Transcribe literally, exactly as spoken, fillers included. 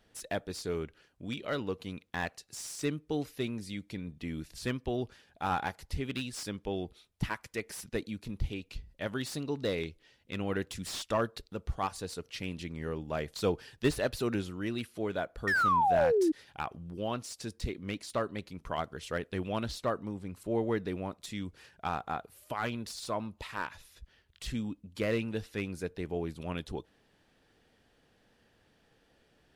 This episode, we are looking at simple things you can do, simple uh, activities, simple tactics that you can take every single day in order to start the process of changing your life. So this episode is really for that person that uh, wants to take, make start making progress, right? They want to start moving forward. They want to uh, uh, find some path to getting the things that they've always wanted to accomplish.